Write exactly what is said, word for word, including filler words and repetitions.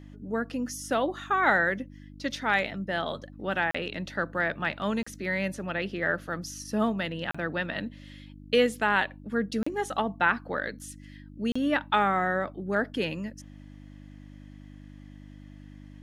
working so hard to try and build what I interpret my own experience and what I hear from so many other women is that we're doing this all backwards. We are working